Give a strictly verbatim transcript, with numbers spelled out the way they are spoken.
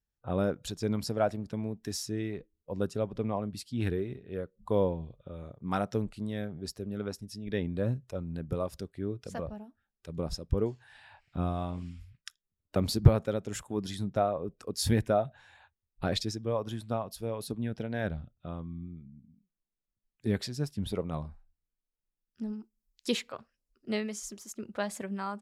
Ale přece jenom se vrátím k tomu, ty jsi odletěla potom na olympijské hry jako uh, maratonkyně, vy jste měli vesnici někde jinde, ta nebyla v Tokiu, ta, byla, ta byla v Sapporu. Um, tam si byla teda trošku odříznutá od, od světa a ještě si byla odříznutá od svého osobního trenéra. Um, jak jsi se s tím srovnala? No, těžko. Nevím, jestli jsem se s tím úplně srovnala.